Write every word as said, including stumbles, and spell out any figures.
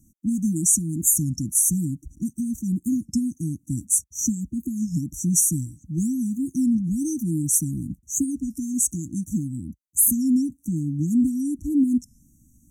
Whether you're selling scented soap or offering outdoor outfits, Shopify helps you sell. Wherever and whatever you're selling, Shopify's got you covered. Sign up for one dollar per month.